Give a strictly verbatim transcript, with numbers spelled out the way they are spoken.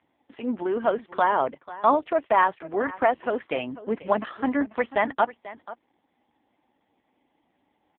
Using Bluehost Cloud, ultra-fast WordPress hosting with one hundred percent up.